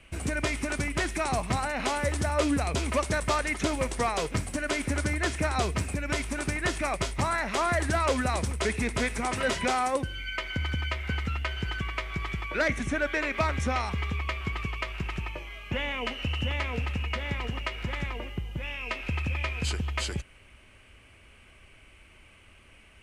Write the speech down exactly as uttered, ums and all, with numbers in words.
To the beat, to the beat, let's go. High, high, low, low. Rock that body to and fro. To the beat, to the beat, let's go. To the beat, to the beat, let's go. High, high, low, low. Mickey Fit, come, let's go. Later to the Billy Bunter. Down, down, down, down, down, down. Shake, shake.